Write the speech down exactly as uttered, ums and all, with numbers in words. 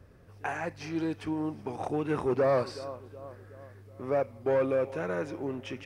اجرتون با خود خداست و بالاتر از اون چه